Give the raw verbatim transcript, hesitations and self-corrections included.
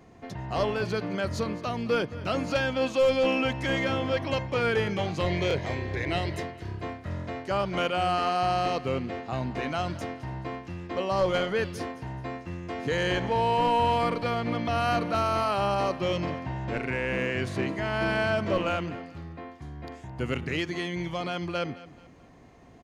Al is het met z'n tanden, dan zijn we zo gelukkig en we klappen in ons handen. Hand in hand, kameraden, hand in hand, blauw en wit. Geen woorden, maar daden, Racing Emblem, de verdediging van Emblem.